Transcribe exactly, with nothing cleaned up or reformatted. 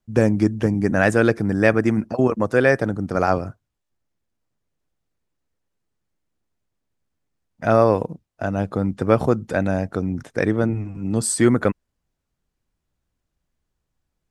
جدا جدا جدا. انا عايز اقول لك ان اللعبه دي من اول ما طلعت انا كنت بلعبها. اه انا كنت باخد انا كنت تقريبا نص يومي كان.